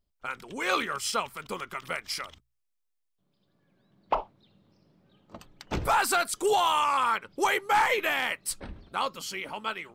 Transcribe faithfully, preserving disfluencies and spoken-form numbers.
and will yourself into the convention. Peasant Squad! We made it! Now to see how many